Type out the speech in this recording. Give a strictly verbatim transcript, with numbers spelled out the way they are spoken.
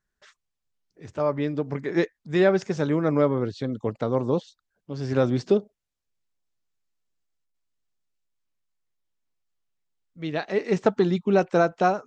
Estaba viendo, porque eh, ya ves que salió una nueva versión del Contador dos. No sé si la has visto. Mira, e- esta película trata